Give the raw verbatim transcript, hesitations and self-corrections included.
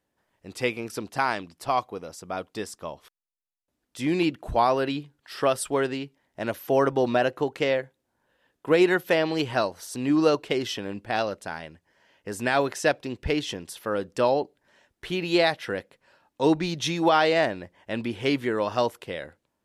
and taking some time to talk with us about disc golf. Do you need quality, trustworthy, and affordable medical care? Greater Family Health's new location in Palatine is now accepting patients for adult, pediatric, O B G Y N, and behavioral health care.